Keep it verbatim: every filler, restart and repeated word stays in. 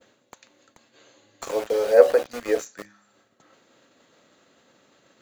крутой рэп от невесты